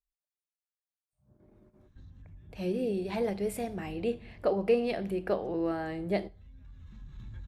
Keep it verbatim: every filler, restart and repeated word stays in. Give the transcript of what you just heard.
Thế thì hay là thuê xe máy đi. Cậu có kinh nghiệm thì cậu ờ, nhận